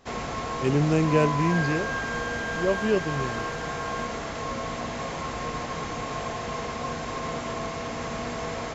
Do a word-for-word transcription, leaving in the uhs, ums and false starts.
Elimden geldiğince yapıyordum yani.